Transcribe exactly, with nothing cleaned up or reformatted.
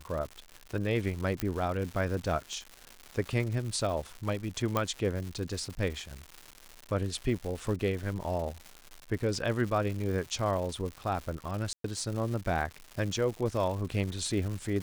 bankrupt. The navy might be routed by the Dutch. The king himself might be too much given to dissipation. But his people forgave him all, because everybody knew that Charles would clap an honest citizen on the back and joke with all who came to see him feed